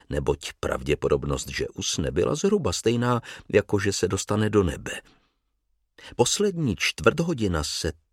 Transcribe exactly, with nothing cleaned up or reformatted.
neboť pravděpodobnost, že usne, byla zhruba stejná, jako že se dostane do nebe. Poslední čtvrthodina se